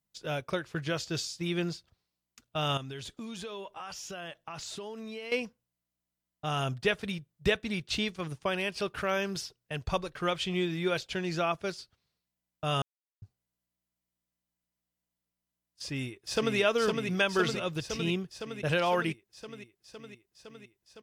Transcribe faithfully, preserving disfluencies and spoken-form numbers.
uh, clerk for Justice Stevens. Um, there's Uzo Asa- Asonye, um, deputy deputy chief of the Financial Crimes and Public Corruption Unit of the U S Attorney's Office. Um, see some see, of the other some of the members some of the, of the some team of the, some of the, that had already some of the some of the some of the some